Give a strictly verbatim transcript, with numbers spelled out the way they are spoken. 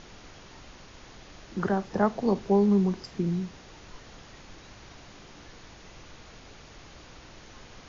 Граф Дракула полный мультфильм.